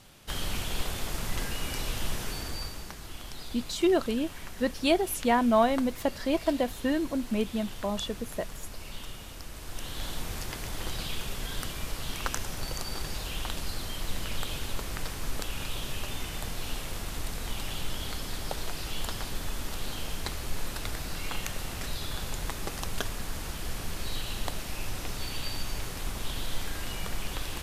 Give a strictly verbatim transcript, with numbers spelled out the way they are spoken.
Die Jury wird jedes Jahr neu mit Vertretern der Film- und Medienbranche besetzt.